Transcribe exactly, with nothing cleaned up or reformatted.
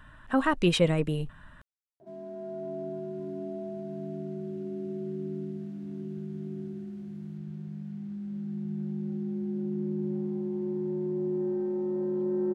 How happy should I be?